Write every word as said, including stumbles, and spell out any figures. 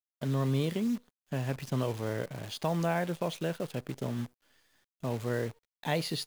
een normering? Uh, heb je het dan over uh, standaarden vastleggen? Of heb je het dan over eisen